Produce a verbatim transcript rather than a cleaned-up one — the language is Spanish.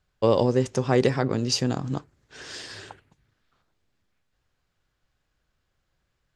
O, o de estos aires acondicionados, ¿no?